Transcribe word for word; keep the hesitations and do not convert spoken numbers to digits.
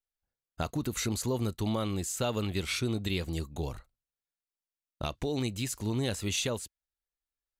окутавшим словно туманный саван вершины древних гор. А полный диск Луны освещал